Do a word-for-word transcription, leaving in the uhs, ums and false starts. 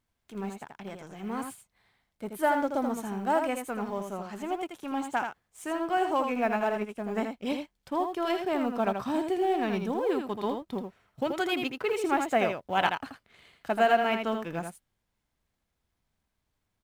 きました。ありがとうございます。鉄&ともさんがゲストの放送を初めて聞きました。すんごい方言が流れてきたので、え、東京 エフエム から変えてないのにどういうことと本当にびっくりしましたよ。わら。飾らないトークが